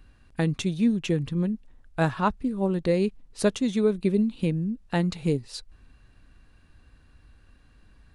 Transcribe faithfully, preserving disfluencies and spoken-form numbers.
And to you, gentlemen, a happy holiday such as you have given him and his.